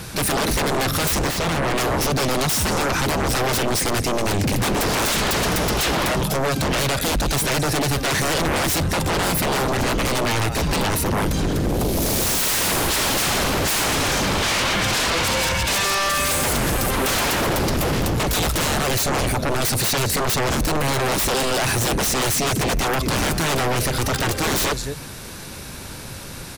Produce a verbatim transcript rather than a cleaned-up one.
في الورث من مقاصد الشرع ولا وجود لنص وحرم زواج المسلمة من الكتاب. القوات العراقية تستعد ثلاثة أحياء وستة قرى في اليوم الرابع لمعركة العفرون. رئيس الحكومة يوسف الشهيد في مشاورة مع رؤساء الأحزاب السياسية التي وقعت على وثيقة قرطاج